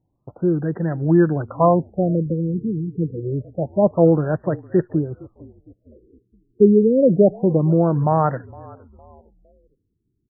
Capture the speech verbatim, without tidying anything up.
too. They can have weird, like, Carl Summer bands, you know, weird stuff. That's older. That's like fifties. So you want to get to the more modern.